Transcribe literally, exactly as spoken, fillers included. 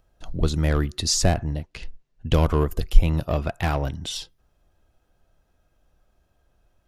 was married to Satanik, daughter of the king of Alans.